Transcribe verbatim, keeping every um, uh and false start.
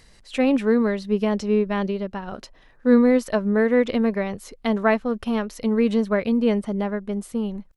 Strange rumors began to be bandied about. Rumors of murdered immigrants and rifled camps in regions where Indians had never been seen.